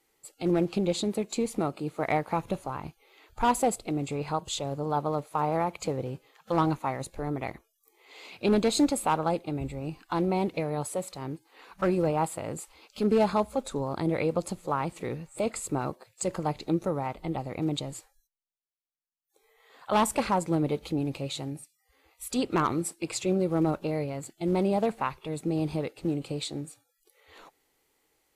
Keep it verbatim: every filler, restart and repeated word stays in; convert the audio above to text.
and when conditions are too smoky for aircraft to fly, processed imagery helps show the level of fire activity along a fire's perimeter. In addition to satellite imagery, unmanned aerial systems, or U A Ss, can be a helpful tool and are able to fly through thick smoke to collect infrared and other images. Alaska has limited communications. Steep mountains, extremely remote areas, and many other factors may inhibit communications.